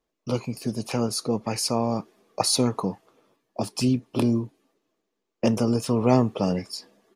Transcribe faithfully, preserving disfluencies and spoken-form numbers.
Looking through the telescope I saw a circle of deep blue and the little round planets.